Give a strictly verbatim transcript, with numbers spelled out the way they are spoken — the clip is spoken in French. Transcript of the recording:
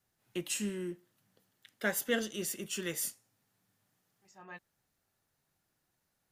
et tu t'asperges et, et tu laisses. Mais ça m'a